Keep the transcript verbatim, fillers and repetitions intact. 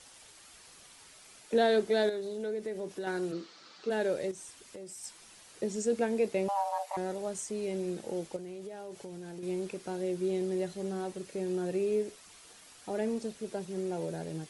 Claro, claro, eso es lo que tengo plan. Claro, es, es, ese es el plan que tengo. Algo así en, o con ella o con alguien que pague bien media jornada, porque en Madrid ahora hay mucha explotación laboral en la